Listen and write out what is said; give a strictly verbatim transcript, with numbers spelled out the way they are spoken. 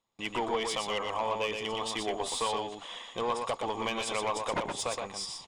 You go away somewhere on holidays and you want to see what was sold in the last couple of minutes or the last couple of seconds.